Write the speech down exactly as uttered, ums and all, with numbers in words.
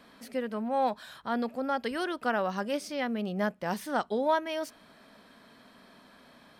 ですけれども、あのこの後夜からは激しい雨になって、明日は大雨予想